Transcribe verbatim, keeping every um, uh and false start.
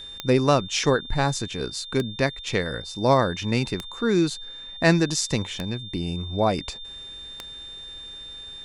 They loved short passages, good deck chairs, large native crews, and the distinction of being white.